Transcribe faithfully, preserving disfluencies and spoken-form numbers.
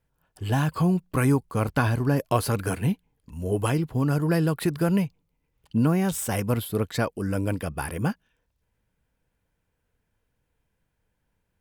लाखौँ प्रयोगकर्ताहरूलाई असर गर्ने मोबाइल फोनहरूलाई लक्षित गर्ने नयाँ साइबर सुरक्षा उल्लङ्घनका बारेमा